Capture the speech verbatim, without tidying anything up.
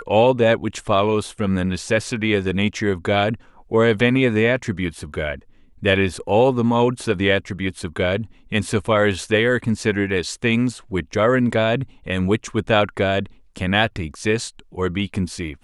all that which follows from the necessity of the nature of God, or of any of the attributes of God, that is, all the modes of the attributes of God, insofar as they are considered as things which are in God, and which without God cannot exist or be conceived.